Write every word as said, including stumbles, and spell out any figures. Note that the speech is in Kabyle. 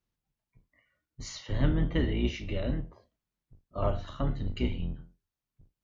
Msefhament ad iyi-ceyyɛent ɣer texxamt n Kahina.